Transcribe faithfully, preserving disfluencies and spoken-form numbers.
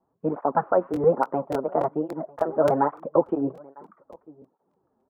Ils sont parfois utilisés en peinture décorative, comme sur les masques Okiyi.